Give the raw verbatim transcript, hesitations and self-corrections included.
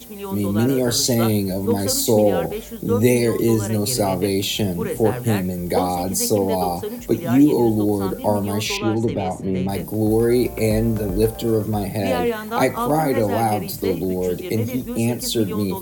I mean, many are saying of my soul, there is no salvation for him in God. So, uh, but you, O Lord, are my shield about me, my glory and the lifter of my head. I cried aloud to the Lord, and he answered me